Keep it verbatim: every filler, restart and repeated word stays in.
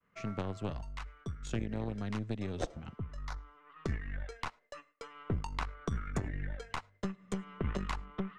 bell as well, so you know when my new videos come out.